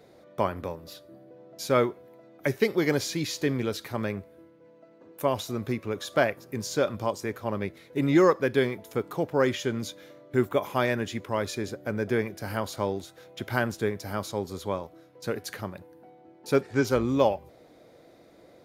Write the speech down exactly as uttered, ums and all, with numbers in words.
buying bonds. So I think we're going to see stimulus coming faster than people expect in certain parts of the economy. In Europe, they're doing it for corporations who've got high energy prices, and they're doing it to households. Japan's doing it to households as well. So it's coming. So there's a lot